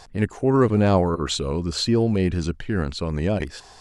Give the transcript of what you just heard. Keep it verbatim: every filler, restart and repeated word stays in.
In a quarter of an hour or so, the seal made his appearance on the ice.